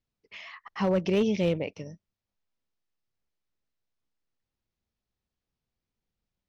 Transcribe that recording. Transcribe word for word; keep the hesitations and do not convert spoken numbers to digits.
هو جراي غامق كده.